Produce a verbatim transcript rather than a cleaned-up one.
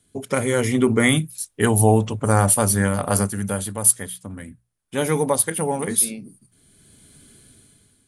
O que está reagindo bem, eu volto para fazer a- as atividades de basquete também. Já jogou basquete alguma vez? Sim.